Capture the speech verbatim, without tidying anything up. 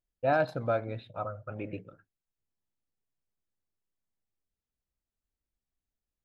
Ya, sebagai seorang pendidik lah.